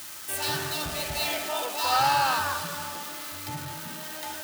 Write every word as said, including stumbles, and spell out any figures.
Santo che tempo fa!